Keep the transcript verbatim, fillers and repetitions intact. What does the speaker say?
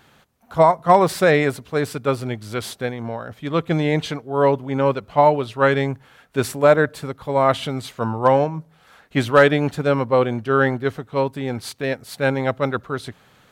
Colossae is a place that doesn't exist anymore. If you look in the ancient world, we know that Paul was writing this letter to the Colossians from Rome. He's writing to them about enduring difficulty and stand, standing up under persecution.